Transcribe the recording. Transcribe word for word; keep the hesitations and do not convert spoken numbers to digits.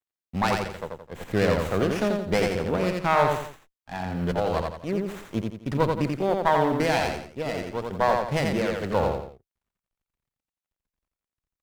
MySQL solution, data warehouse, and all of you. It, it was before Power B I. Yeah, it was about ten years ago.